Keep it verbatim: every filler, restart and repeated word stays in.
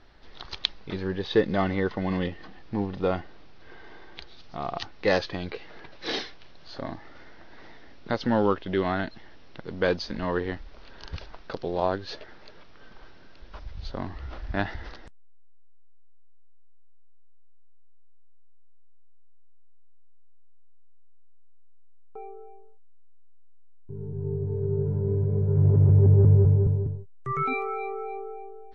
These were just sitting down here from when we moved the uh, gas tank. So, got some more work to do on it. Got the bed sitting over here. A couple logs. So, yeah.